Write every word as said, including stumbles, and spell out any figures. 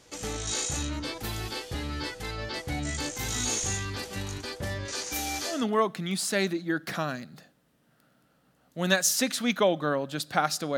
How in the world can you say that you're kind when that six-week-old girl just passed away?